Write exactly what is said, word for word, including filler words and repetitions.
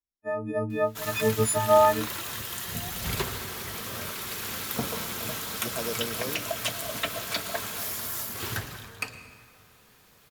حاجة تانية طيب؟